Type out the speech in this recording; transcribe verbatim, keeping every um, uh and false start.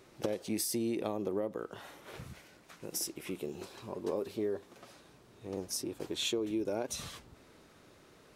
that you see on the rubber. Let's see if you can, I'll go out here and see if I can show you that.